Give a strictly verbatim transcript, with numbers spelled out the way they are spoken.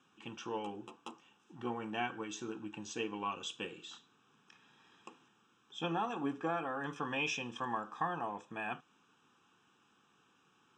control going that way so that we can save a lot of space. So now that we've got our information from our Karnaugh map,